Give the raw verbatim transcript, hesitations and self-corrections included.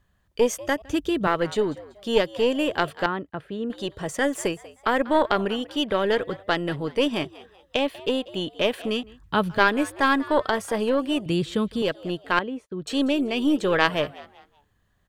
इस तथ्य के बावजूद कि अकेले अफ़गान अफ़ीम की फसल से अरबों अमरीकी डॉलर उत्पन्न होते हैं, एफ़ ए टी एफ़ ने अफ़गानिस्तान को असहयोगी देशों की अपनी काली सूची में नहीं जोड़ा है।